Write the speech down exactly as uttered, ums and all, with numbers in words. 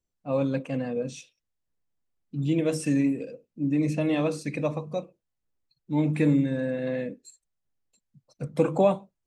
اقول لك انا يا باشا. اديني بس اديني ثانية بس كده افكر. ممكن آه، التركوة.